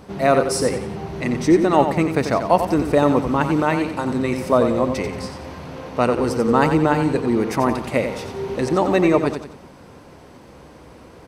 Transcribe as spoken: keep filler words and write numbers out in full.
out at sea, and juvenile kingfish are often found with mahi-mahi underneath floating objects. But it was the mahi-mahi that we were trying to catch. There's not many opportunities